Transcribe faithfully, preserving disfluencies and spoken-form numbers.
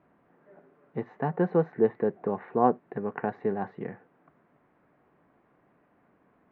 Its status was lifted to a flawed democracy last year.